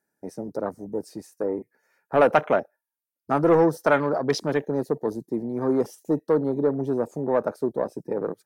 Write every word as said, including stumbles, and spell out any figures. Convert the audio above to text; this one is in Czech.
nejsem teda vůbec jistý. Hele, takhle, na druhou stranu, aby jsme řekli něco pozitivního, jestli to někde může zafungovat, tak jsou to asi ty evropské